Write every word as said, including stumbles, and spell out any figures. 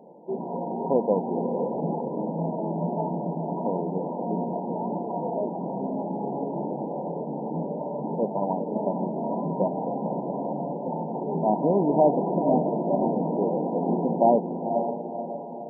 Hoboken. Now here you have the plant that you can buy